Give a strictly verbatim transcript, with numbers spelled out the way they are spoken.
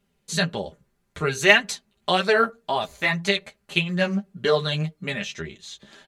Simple. Present other authentic kingdom building ministries.